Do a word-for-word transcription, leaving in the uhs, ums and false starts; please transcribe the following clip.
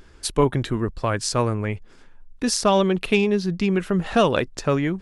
Spoken to replied sullenly, "This Solomon Kane is a demon from hell, I tell you."